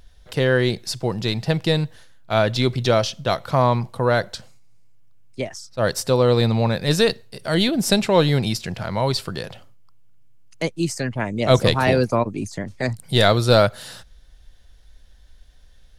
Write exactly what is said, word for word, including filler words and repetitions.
Carrie supporting Jane Timken. Uh, G O P Josh dot com, correct? Yes. Sorry, it's still early in the morning. Is it? Are you in Central or are you in Eastern time? I always forget. Eastern time, yes. Okay, Ohio cool. is all of Eastern. Yeah, I was... Uh,